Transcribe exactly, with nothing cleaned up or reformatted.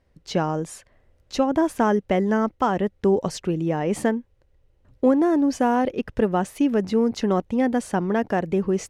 Charles ਚੌਦਾਂ ਸਾਲ ਪਹਿਲਾਂ ਭਾਰਤ ਤੋਂ ਆਸਟ੍ਰੇਲੀਆ ਆਏ ਸਨ। ਉਹਨਾਂ ਅਨੁਸਾਰ ਇੱਕ ਪ੍ਰਵਾਸੀ ਵਜੋਂ ਚੁਣੌਤੀਆਂ ਦਾ ਸਾਹਮਣਾ ਕਰਦੇ ਹੋਏ